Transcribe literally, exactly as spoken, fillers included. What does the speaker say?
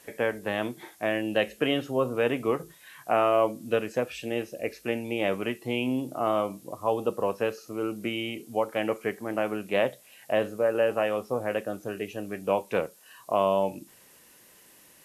At them, and the experience was very good. Uh, the receptionist explained me everything, uh, how the process will be, what kind of treatment I will get, as well as I also had a consultation with doctor. Um,